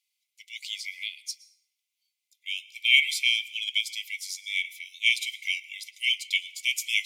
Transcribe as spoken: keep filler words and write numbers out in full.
the bookies and odds. Well, the Niners have one of the best defenses in the N F L, as do the Cowboys. The Browns don't. That's next.